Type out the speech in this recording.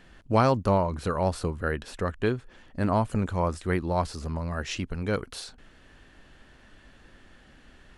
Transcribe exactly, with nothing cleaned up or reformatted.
Wild dogs are also very destructive and often cause great losses among our sheep and goats.